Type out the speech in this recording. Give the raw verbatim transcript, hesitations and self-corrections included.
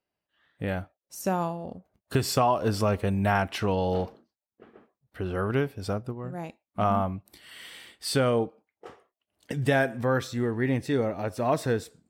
Yeah. So. Because salt is like a natural preservative. Is that the word? Right. Mm-hmm. Um. So that verse you were reading too, it's also